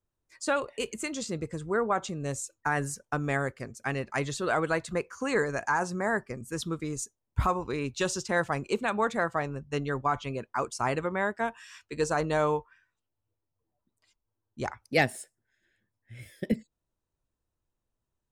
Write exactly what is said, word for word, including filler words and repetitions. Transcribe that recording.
So it's interesting because we're watching this as Americans, and it, I just I would like to make clear that as Americans, this movie is probably just as terrifying, if not more terrifying, than, than you're watching it outside of America. Because I know, yeah, yes,